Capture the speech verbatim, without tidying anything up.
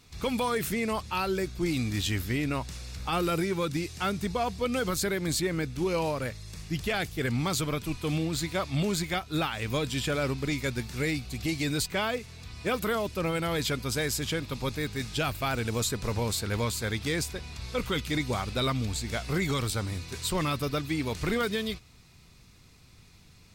Con voi fino alle quindici, fino all'arrivo di Antipop. Noi passeremo insieme due ore di chiacchiere, ma soprattutto musica, musica live. Oggi c'è la rubrica The Great Gig in the Sky e al tre otto nove nove uno zero sei sei zero zero potete già fare le vostre proposte, le vostre richieste per quel che riguarda la musica rigorosamente suonata dal vivo. Prima di ogni